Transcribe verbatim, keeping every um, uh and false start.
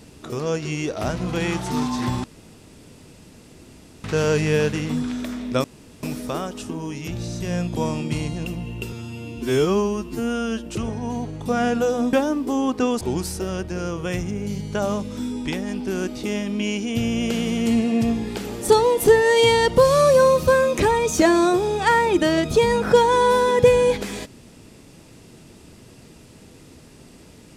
可以安慰自己的夜里，能发出一线光明，留得住快乐，全部都苦涩的味道变得甜蜜。从此也不用分开，相爱的天和地。